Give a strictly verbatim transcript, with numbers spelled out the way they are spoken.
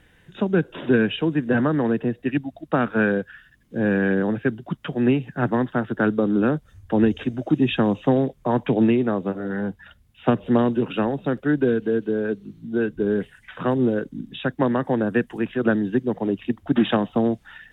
Toutes sortes de, de choses, évidemment, mais on a été inspiré beaucoup par... Euh, euh, on a fait beaucoup de tournées avant de faire cet album-là. Puis on a écrit beaucoup des chansons en tournée dans un sentiment d'urgence, un peu de, de, de, de, de prendre le, chaque moment qu'on avait pour écrire de la musique. Donc, on a écrit beaucoup des chansons